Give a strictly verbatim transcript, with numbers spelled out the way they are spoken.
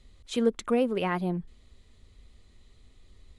She looked gravely at him.